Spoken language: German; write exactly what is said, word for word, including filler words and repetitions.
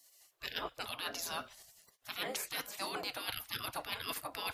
Piloten oder diese Ventilation, die dort auf der Autobahn aufgebaut